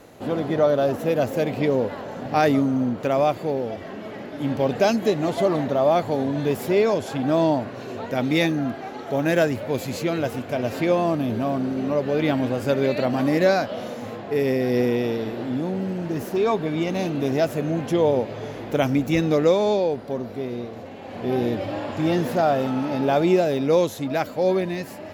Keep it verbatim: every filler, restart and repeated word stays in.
Yo le quiero agradecer a Sergio, hay un trabajo importante, no solo un trabajo, un deseo, sino también poner a disposición las instalaciones, no, no lo podríamos hacer de otra manera, eh, y un deseo que vienen desde hace mucho transmitiéndolo porque eh, piensa en, en la vida de los y las jóvenes